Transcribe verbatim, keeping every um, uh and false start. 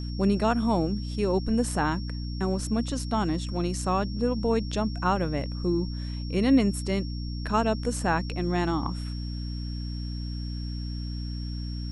When he got home, he opened the sack and was much astonished when he saw a little boy jump out of it, who, in an instant, caught up the sack and ran off.